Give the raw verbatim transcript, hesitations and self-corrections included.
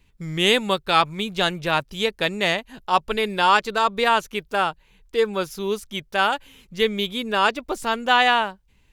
में मकामी जनजातियें कन्नै अपने नाचै दा अभ्यास कीता ते मसूस कीता जे मिगी नाच पसंद आया।